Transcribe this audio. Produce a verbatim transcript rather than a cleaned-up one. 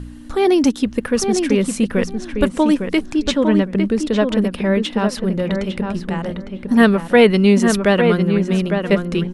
Planning to keep the Christmas tree a secret, but fully fifty children have been boosted up to the carriage house window to take a peep at it, and I'm afraid the news is spread among the remaining fifty.